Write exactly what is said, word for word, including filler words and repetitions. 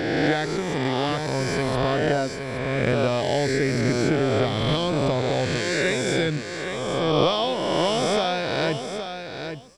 Jackson from the Lock On Things podcast, and uh, all things considered dot com. Talk all things. And, well, Ross, I, I